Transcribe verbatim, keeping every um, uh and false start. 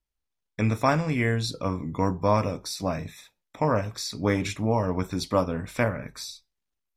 In the final years of Gorboduc's life, Porrex waged war with his brother Ferrex.